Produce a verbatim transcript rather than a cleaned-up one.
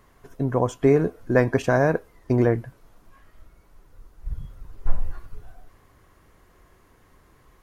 He lives in Rochdale, Lancashire, England.